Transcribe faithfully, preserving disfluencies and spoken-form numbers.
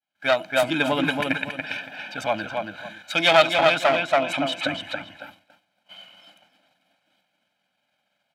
그냥 그냥 죽일래 먹었네 먹었네 죄송합니다 죄송합니다. 성경학 사무엘상 삼십 장.